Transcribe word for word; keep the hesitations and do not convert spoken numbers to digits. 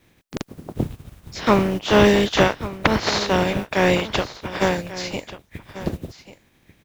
沉醉著不想繼續向前